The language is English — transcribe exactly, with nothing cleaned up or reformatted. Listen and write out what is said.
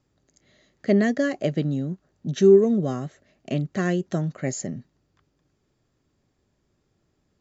Kenanga Avenue Jurong Wharf and Tai Thong Crescent